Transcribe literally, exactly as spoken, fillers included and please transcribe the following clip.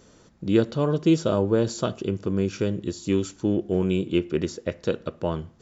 the authorities are aware such information is useful only if it is acted upon.